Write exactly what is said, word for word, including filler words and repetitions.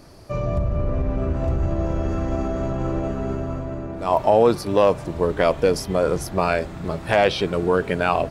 I always loved to work out. That's my, that's my, my passion of working out.